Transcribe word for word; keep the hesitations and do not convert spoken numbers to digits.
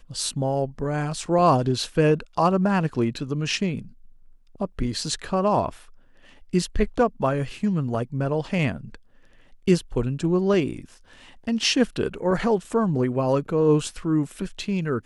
A small brass rod is fed automatically to the machine. A piece is cut off, is picked up by a human-like metal hand, is put into a lathe, and shifted or held firmly while it goes through fifteen or